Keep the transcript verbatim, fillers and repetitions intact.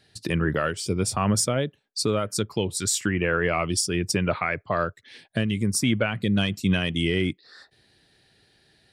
in regards to this homicide. So that's the closest street area. Obviously, it's into High Park. And you can see back in nineteen ninety-eight,